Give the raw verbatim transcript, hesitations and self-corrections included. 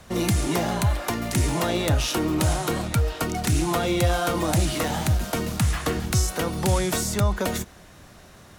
Я, ты моя жена, ты моя, моя. С тобой все как в